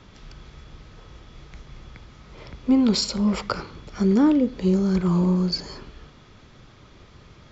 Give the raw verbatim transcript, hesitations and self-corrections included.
минусовка она любила розы